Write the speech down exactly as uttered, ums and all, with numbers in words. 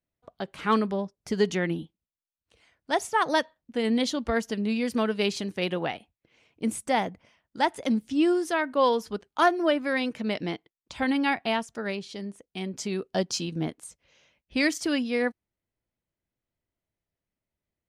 accountable to the journey. Let's not let the initial burst of New Year's motivation fade away. Instead, let's infuse our goals with unwavering commitment, turning our aspirations into achievements. Here's to a year